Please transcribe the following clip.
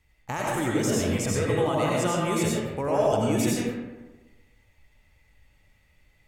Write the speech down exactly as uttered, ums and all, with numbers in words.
Ad-free listening is available on Amazon Music for all the music